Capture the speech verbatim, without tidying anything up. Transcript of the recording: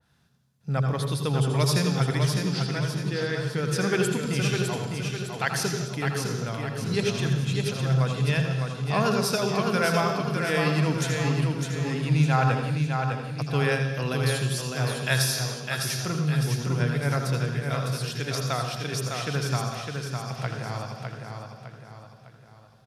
Naprosto s tebou souhlasím a když si už v těch cenově dostupnějších aut, tak se taky ještě v nižší hladině, ale zase auto, které má to, které je jinou jinou jiný nádech, jiný nádech. A to je Lexus L S, už první nebo druhé generace, generace čtyři sta, čtyři sta šedesát, šedesát a tak dále, a tak dále.